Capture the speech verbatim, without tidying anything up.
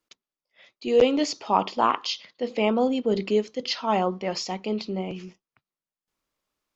During this potlatch, the family would give the child their second name.